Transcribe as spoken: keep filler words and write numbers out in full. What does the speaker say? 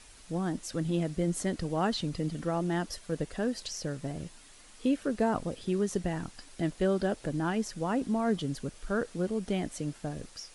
Once, when he had been sent to Washington to draw maps for the Coast Survey, he forgot what he was about and filled up the nice white margins with pert little dancing folks.